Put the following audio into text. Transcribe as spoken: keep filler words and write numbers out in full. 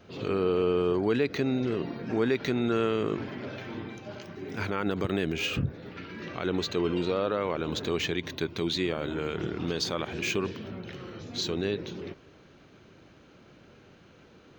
ولكن ولكن احنا عندنا برنامج على مستوى الوزارة وعلى مستوى شركة توزيع الماء صالح للشرب سونيد.